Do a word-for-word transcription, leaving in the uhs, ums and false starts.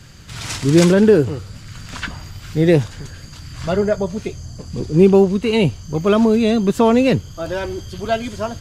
Durian Belanda. Hmm. Ni dia. Baru nak bau putih. Ni bau putih ni. Berapa lama je besar ni kan? Ah, dalam sebulan lagi besar lah.